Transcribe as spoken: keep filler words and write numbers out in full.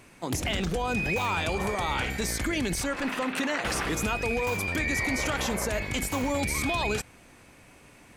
And one wild ride. The Screamin' Serpent from K'Nex. It's not the world's biggest construction set, it's the world's smallest